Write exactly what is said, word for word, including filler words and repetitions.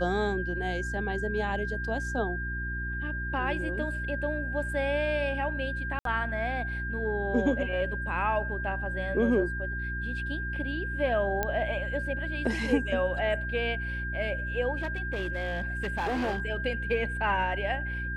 gravando, né, isso é mais a minha área de atuação. Rapaz, Entendeu? então então você realmente tá lá, né, no, eh, no palco, tá fazendo essas Uhum. coisas. Gente, que incrível! Eh eh, eu sempre achei isso incrível, é porque, eh, eu já tentei, né, você sabe, eu Aham. eu tentei essa área